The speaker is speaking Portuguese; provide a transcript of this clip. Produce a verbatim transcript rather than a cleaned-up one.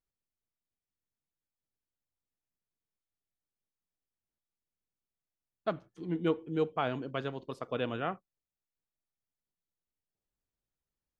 Ah, meu, meu pai, meu pai já voltou pra Saquarema já?